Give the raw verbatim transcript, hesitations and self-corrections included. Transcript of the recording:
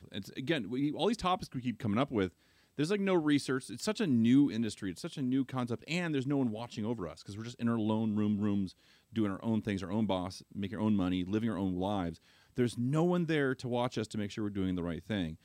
It's, again, we, all these topics we keep coming up with, there's like no research. It's such a new industry. It's such a new concept, and there's no one watching over us because we're just in our lone room rooms doing our own things, our own boss, making our own money, living our own lives. There's no one there to watch us to make sure we're doing the right thing.